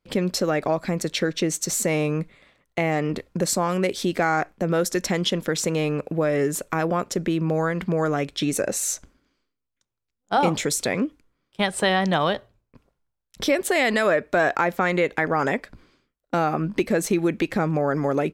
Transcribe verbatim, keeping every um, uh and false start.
him to like all kinds of churches to sing. And the song that he got the most attention for singing was I Want to Be More and More Like Jesus. Oh. Interesting. Can't say I know it. Can't say I know it, but I find it ironic um, because he would become more and more like